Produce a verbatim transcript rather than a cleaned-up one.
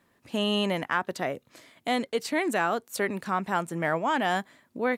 pain, and appetite. And it turns out certain compounds in marijuana work